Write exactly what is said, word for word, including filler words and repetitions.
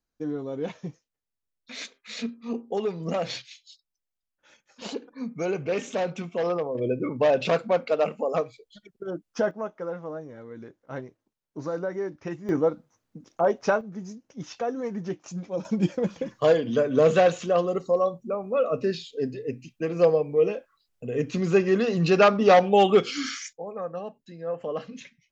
Seviyorlar ya. Oğlum lan. Böyle beş santim falan ama böyle değil mi? Baya çakmak kadar falan. Çakmak kadar falan ya böyle. Hani uzaylılar gelip tehdit ediyorlar. Ay sen bizi işgal mi edeceksin falan diye. Hayır la- lazer silahları falan filan var. Ateş ed- ettikleri zaman böyle hani etimize geliyor inceden bir yanma oluyor. Ona ne yaptın ya falan.